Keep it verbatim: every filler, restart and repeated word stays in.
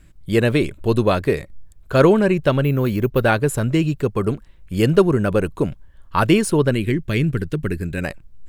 எனவே, பொதுவாக, கரோனரி தமனி நோய் இருப்பதாக சந்தேகிக்கப்படும் எந்தவொரு நபருக்கும் அதே சோதனைகள் பயன்படுத்தப்படுகின்றன.